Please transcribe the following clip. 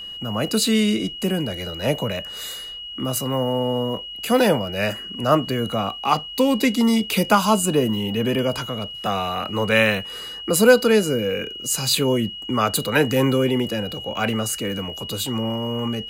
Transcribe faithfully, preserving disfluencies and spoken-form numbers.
まあ毎年言ってるんだけどね、これ。まあその、去年はね、なんというか圧倒的に桁外れにレベルが高かったので、まあそれはとりあえず差し置い、まあちょっとね、殿堂入りみたいなとこありますけれども、今年もめっ